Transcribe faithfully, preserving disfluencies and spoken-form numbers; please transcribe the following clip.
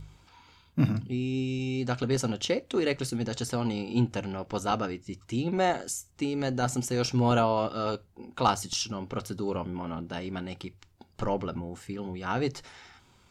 Mm-hmm. I dakle bio sam na chatu i rekli su mi da će se oni interno pozabaviti time, s time da sam se još morao uh, klasičnom procedurom, ono, da ima neki problem u filmu javiti.